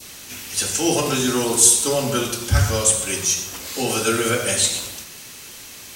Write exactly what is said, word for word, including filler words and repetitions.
It's a four hundred year old stone-built packhouse bridge over the River Esk.